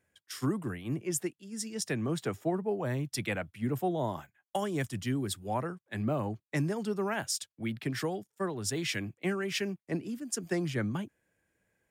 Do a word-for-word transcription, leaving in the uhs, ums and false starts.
TruGreen is the easiest and most affordable way to get a beautiful lawn. All you have to do is water and mow, and they'll do the rest. Weed control, fertilization, aeration, and even some things you might